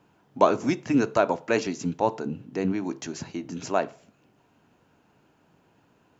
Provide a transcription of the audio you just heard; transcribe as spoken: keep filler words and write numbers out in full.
But if we think the type of pleasure is important, then we would choose Haydn's life.